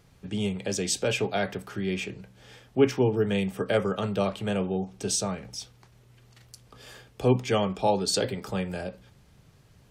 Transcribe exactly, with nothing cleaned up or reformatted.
being as a special act of creation, which will remain forever undocumentable to science. Pope John Paul the Second claimed that